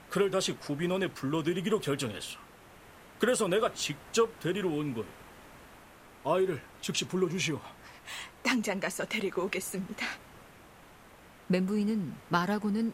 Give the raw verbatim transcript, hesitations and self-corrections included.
그를 다시 구빈원에 불러들이기로 결정했어. 그래서 내가 직접 데리러 온 거예요. 아이를 즉시 불러주시오. 당장 가서 데리고 오겠습니다. 멘부인은 말하고는